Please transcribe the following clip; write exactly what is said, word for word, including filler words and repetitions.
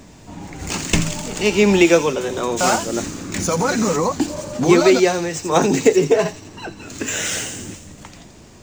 एक इमली का गोला देना वो वाला। सबर करो, ये भैया हमें सामान दे रही है।